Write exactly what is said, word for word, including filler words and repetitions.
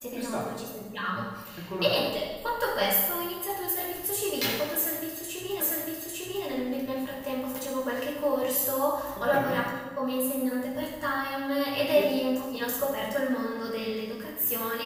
fenomeno ci sentiamo. E niente, fatto questo, ho iniziato il servizio civile, ho fatto il servizio civile, il servizio civile, nel, nel frattempo facevo qualche corso, ho lavorato come insegnante part time ed è lì un pochino ho scoperto il mondo dell'educazione.